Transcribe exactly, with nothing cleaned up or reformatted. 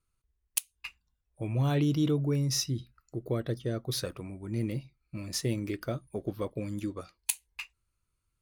Omwaliiriro gw'ensi gukwata kyakusatu mu bunene mu nsengeka okuva ku njuba.